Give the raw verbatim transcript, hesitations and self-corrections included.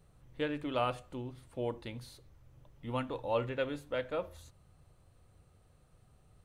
Here it will ask to four things. You want to all database backups,